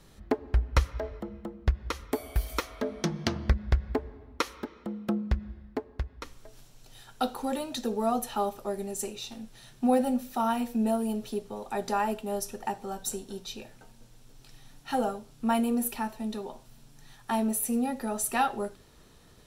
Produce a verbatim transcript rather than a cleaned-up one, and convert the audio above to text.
According to the World Health Organization, more than five million people are diagnosed with epilepsy each year. Hello, my name is Catherine DeWolf. I am a senior Girl Scout worker.